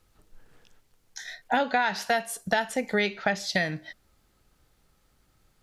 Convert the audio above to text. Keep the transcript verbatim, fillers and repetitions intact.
Oh gosh, that's that's a great question.